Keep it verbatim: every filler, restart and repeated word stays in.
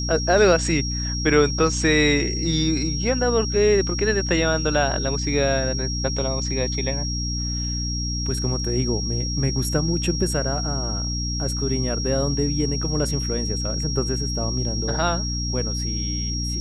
A- Algo así. Pero entonces, ¿y, y qué onda? ¿Por qué, por qué te está llamando la, la música, tanto la música chilena? Pues como te digo, me, me gusta mucho empezar a, a, a escudriñar de dónde vienen como las influencias, ¿sabes? Entonces estaba mirando, Ajá. bueno, si, si